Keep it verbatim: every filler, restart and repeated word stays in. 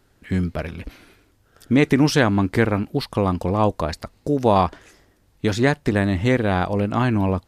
ympärille. Mietin useamman kerran, uskallanko laukaista kuvaa. Jos jättiläinen herää, olen ainoalla